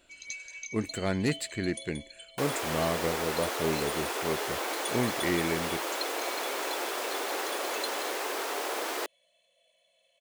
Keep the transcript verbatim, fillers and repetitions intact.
und Granitklippen und magere Wacholdergestrüppe und elende